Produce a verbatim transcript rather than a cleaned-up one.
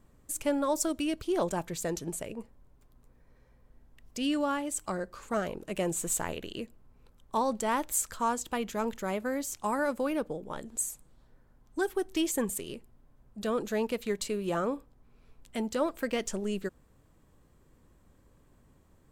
This can also be appealed after sentencing. D U Is are a crime against society. All deaths caused by drunk drivers are avoidable ones. Live with decency. Don't drink if you're too young. And don't forget to leave your